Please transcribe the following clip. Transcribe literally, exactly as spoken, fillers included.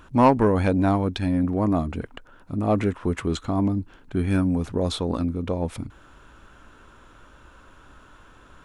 Marlborough had now attained one object, an object which was common to him with Russell and Godolphin.